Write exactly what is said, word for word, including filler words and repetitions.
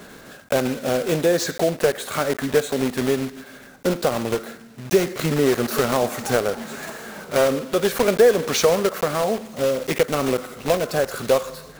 En uh, in deze context ga ik u desalniettemin een tamelijk deprimerend verhaal vertellen. Um, dat is voor een deel een persoonlijk verhaal. Uh, ik heb namelijk lange tijd gedacht